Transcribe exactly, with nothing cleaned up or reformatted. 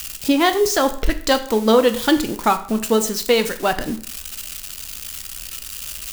He had himself picked up the loaded hunting crop, which was his favorite weapon.